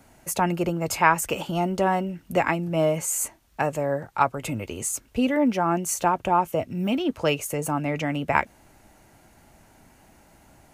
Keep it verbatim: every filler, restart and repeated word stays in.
on getting the task at hand done that I miss other opportunities. Peter and John stopped off at many places on their journey back.